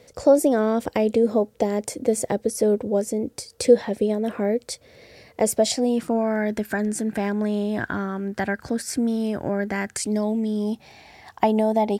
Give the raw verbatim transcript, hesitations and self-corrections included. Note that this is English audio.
Closing off, I do hope that this episode wasn't too heavy on the heart, especially for the friends and family um, that are close to me or that know me. I know that it